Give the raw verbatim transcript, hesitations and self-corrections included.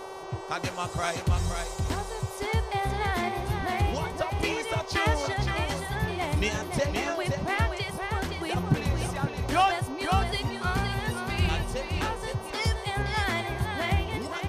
And them a cry, them a cry. Positive enlightenment. What a piece of truth. Me a tell you. We practice what we preach. There's music on the street. Positive enlightenment.